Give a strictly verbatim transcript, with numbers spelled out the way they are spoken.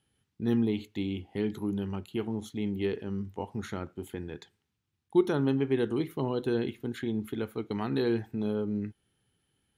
nämlich die hellgrüne Markierungslinie im Wochenchart befindet. Gut, dann wären wir wieder durch für heute. Ich wünsche Ihnen viel Erfolg im Handel.